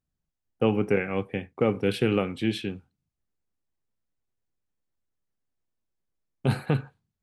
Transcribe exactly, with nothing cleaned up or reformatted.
都不对，OK，怪不得是冷知识呢。